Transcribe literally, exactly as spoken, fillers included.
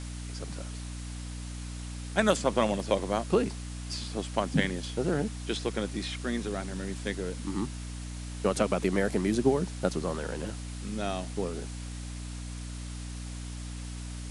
sometimes. I know something I want to talk about. Please. It's so spontaneous. That's all right. Just looking at these screens around here made me think of it. Mm-hmm. You want to talk about the American Music Awards? That's what's on there right now. No. What was it?